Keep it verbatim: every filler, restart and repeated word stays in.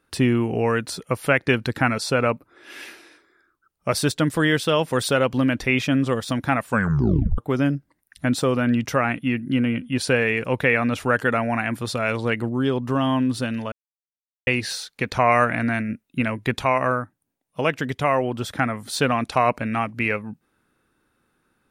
to, or it's effective to kind of set up a system for yourself or set up limitations or some kind of framework within. And so then you try, you you know, you say, okay, on this record, I want to emphasize like real drums and like bass, guitar, and then, you know, guitar, electric guitar will just kind of sit on top and not be a